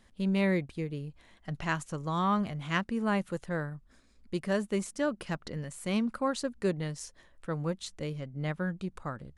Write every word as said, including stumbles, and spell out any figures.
He married Beauty and passed a long and happy life with her, because they still kept in the same course of goodness from which they had never departed.